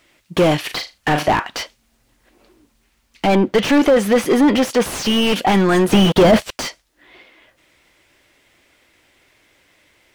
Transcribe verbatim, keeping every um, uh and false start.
gift of that. And the truth is, this isn't just a Steve and Lindsay gift.